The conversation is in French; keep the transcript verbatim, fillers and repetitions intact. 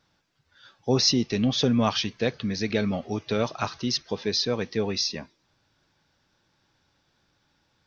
Rossi était non seulement architecte, mais également auteur, artiste, professeur et théoricien.